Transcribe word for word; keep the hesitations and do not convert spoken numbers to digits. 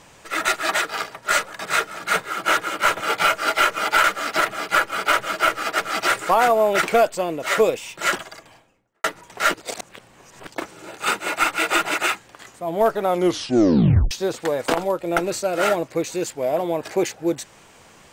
File only cuts on the push. If I'm working on this this way, if I'm working on this side, I want to push this way. I don't want to push wood